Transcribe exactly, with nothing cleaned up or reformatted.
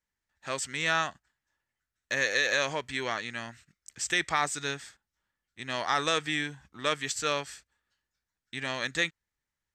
Helps me out. It, it'll help you out, you know. Stay positive. You know, I love you. Love yourself. You know, and thank